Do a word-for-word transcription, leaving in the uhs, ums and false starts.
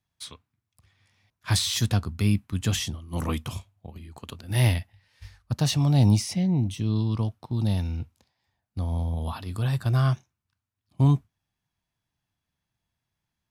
ハッシュタグベイプ女子の呪いということでね、私もねにせんじゅうろくねんの終わりぐらいかな、本